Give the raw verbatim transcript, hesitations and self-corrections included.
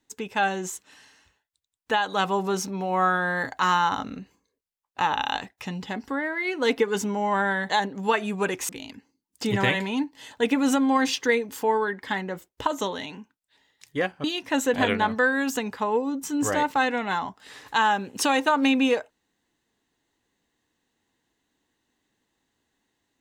because that level was more um, uh, contemporary. Like, it was more uh, what you would expect. Do you, you know think? What I mean? Like, it was a more straightforward kind of puzzling. Yeah. Because it had numbers know. and codes and stuff. Right. I don't know. Um, so I thought maybe...